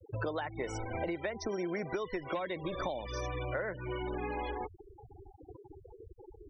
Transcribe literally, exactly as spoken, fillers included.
Galactus, and eventually rebuilt his garden he calls Earth.